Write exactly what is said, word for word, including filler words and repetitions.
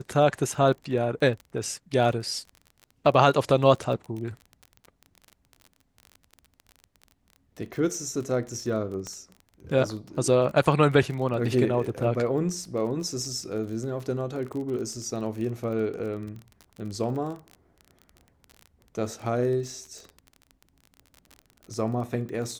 Tag des Halbjahr, äh, des Jahres. Aber halt auf der Nordhalbkugel. Der kürzeste Tag des Jahres. Ja, also, also einfach nur in welchem Monat, okay, nicht genau der Tag. Bei uns, bei uns ist es, äh, wir sind ja auf der Nordhalbkugel, ist es dann auf jeden Fall ähm, im Sommer. Das heißt, Sommer fängt erst